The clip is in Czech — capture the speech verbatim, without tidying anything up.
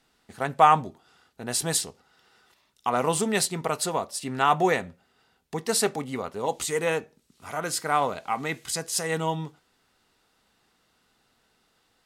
Chraň pánbu, to je nesmysl. Ale rozumně s tím pracovat, s tím nábojem. Pojďte se podívat, jo, přijede Hradec Králové a my přece jenom